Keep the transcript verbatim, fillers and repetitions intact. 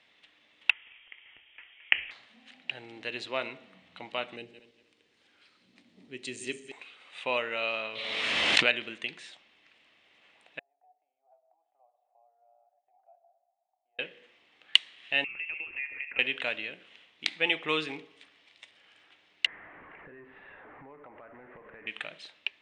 And there is one compartment which is zipped for uh, valuable things. And credit card here. When you close in, there is more compartment for credit cards.